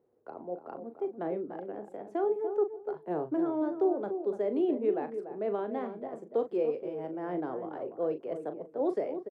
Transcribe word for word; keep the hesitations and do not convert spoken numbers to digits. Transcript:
mukaan, mutta nyt mä ymmärrän sen. Se on ihan totta. Joo, Mehän joo. ollaan tuunattu se niin hyväksi, kun me vaan nähdään se. Toki ei, eihän me aina olla oikeassa, mutta usein.